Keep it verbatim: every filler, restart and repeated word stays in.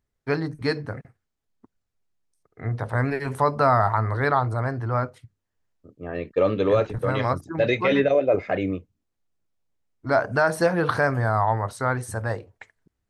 غليت جدا. انت فاهمني، الفضة عن غير عن زمان دلوقتي. يعني الجرام دلوقتي انت ب فاهم قصدي، تمانية وخمسين، ده ومش الرجالي كل. ده ولا الحريمي؟ لا، ده سعر الخام يا عمر، سعر السبائك.